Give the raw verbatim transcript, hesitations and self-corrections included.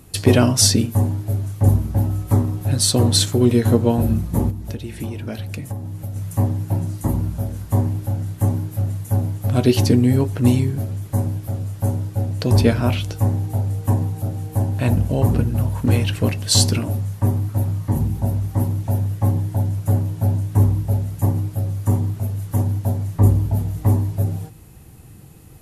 inspiratie. En soms voel je gewoon de rivier werken. Maar richt je nu opnieuw tot je hart en open nog meer voor de stroom.